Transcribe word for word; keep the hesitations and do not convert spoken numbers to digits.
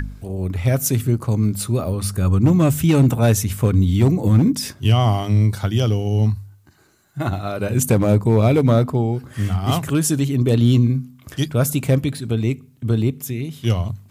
Und herzlich willkommen zur Ausgabe Nummer vierunddreißig von Jung und Young. Hallihallo. Ah, da ist der Marco. Hallo Marco. Na? Ich grüße dich in Berlin. Du hast die Campings überlebt, überlebt sehe ich. Ja.